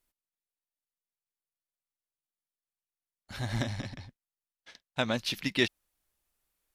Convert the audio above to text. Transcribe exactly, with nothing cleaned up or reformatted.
Hemen çiftlik yaş-